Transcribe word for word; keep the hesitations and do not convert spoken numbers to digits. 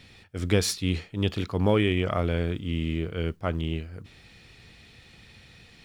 w gestii nie tylko mojej, ale i y, pani